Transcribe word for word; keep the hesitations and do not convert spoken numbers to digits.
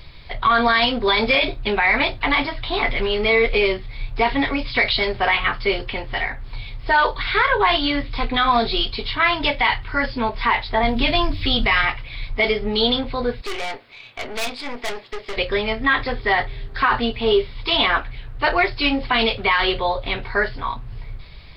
online blended environment, and I just can't. I mean, there is definite restrictions that I have to consider. So how do I use technology to try and get that personal touch, that I'm giving feedback that is meaningful to students, it mentions them specifically, and is not just a copy-paste stamp, but where students find it valuable and personal?